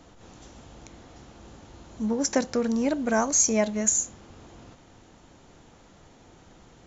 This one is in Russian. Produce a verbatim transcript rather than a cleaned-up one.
бустер турнир брал сервис